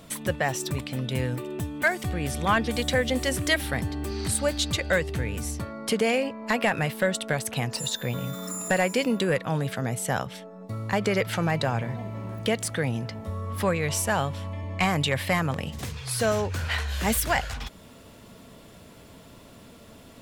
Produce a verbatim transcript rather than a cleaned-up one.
It's the best we can do. Earthbreeze laundry detergent is different. Switch to Earthbreeze. Today, I got my first breast cancer screening, but I didn't do it only for myself. I did it for my daughter. Get screened for yourself and your family. So I sweat.